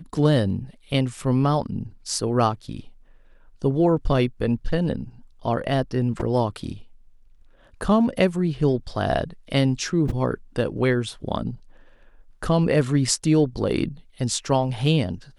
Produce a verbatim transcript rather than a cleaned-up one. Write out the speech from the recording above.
glen and from mountain so rocky, the warpipe and pennon are at Inverlochie. Come every hill-plaid and true heart that wears one, come every steel blade and strong hand